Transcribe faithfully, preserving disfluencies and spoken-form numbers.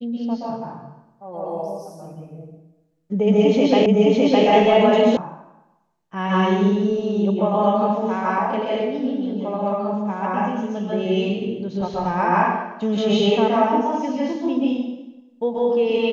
em sofá. Nossa, amiga. Desse jeito, aí desse jeito, aí agora aí eu coloco a almofada, que ela é pequenininha, eu coloco a almofada em cima dele, do sofá, de um jeito que ela não consiga subir. Porque